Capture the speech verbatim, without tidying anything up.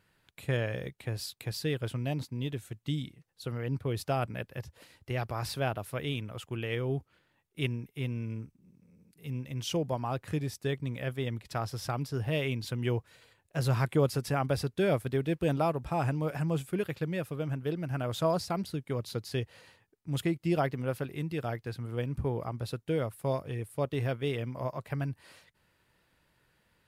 kan, kan, kan se resonansen i det, fordi, som jeg var inde på i starten, at, at det er bare svært at for en at skulle lave en, en, en, en sober, meget kritisk dækning af V M-guitar, så samtidig have en, som jo altså har gjort sig til ambassadør, for det er jo det, Brian Laudrup har. Han må, han må selvfølgelig reklamere for, hvem han vil, men han har jo så også samtidig gjort sig til, måske ikke direkte, men i hvert fald indirekte, som vi var inde på, ambassadør for, øh, for det her V M, og, og kan man